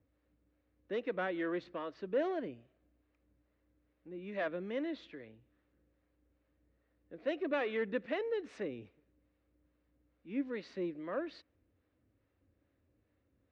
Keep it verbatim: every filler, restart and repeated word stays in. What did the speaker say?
Think about your responsibility. You have a ministry. And think about your dependency. You've received mercy.